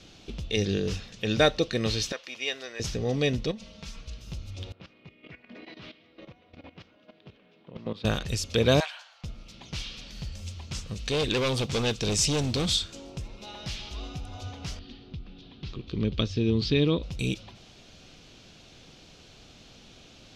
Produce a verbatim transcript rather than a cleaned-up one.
el, el dato que nos está pidiendo en este momento. Vamos a esperar. Ok, le vamos a poner trescientos. Creo que me pasé de un cero y